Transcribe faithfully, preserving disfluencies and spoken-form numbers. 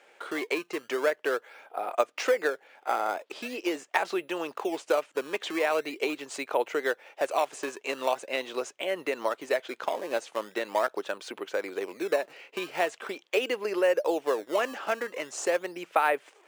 creative director uh, of Trigger. Uh, he is absolutely doing cool stuff. The mixed reality agency called Trigger has offices in Los Angeles and Denmark. He's actually calling us from Denmark, which I'm super excited he was able to do that. He has creatively led over one hundred seventy-five